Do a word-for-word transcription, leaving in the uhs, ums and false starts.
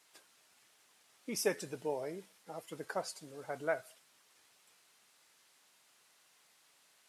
he said to the boy after the customer had left.